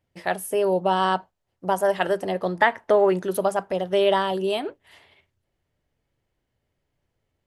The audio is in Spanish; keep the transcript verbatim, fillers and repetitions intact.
dejarse o va, vas a dejar de tener contacto o incluso vas a perder a alguien.